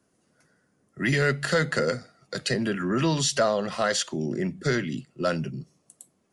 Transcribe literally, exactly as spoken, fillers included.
Reo-Coker attended Riddlesdown High School in Purley, London.